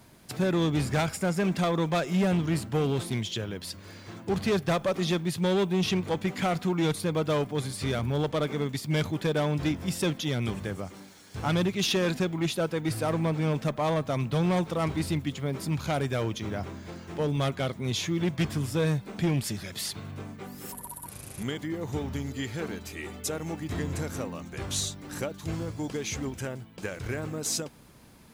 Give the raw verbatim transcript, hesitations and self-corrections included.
სფეროების გახსნაზე მთავრობა იანვრის ბოლოს იმსჯელებს. ურთიერთდაპატიჟების მოლოდინში მყოფი ქართული ოცნება და ოპოზიცია მოლაპარაკებების მეხუთე რაუნდი ისევ ჭიანურდება. ამერიკის შეერთებული შტატების წარმომადგენელთა პალატამ დონალდ ტრამპის იმპიჩმენტს მხარი დაუჭირა. პოლ მაკ-კარტნის შვილი ბითლზე ფილმს იღებს. მედია ჰოლდინგი ჰერეთი წარმოგიდგენთ ახალ ამბებს ხათუნა გოგაშვილთან და რამა